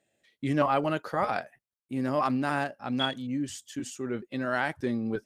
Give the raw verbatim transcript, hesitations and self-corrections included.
you know, I want to cry. You know, I'm not I'm not used to sort of interacting with